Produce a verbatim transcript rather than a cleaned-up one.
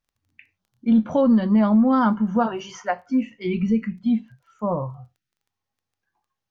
Il prône néanmoins un pouvoir législatif et exécutif fort.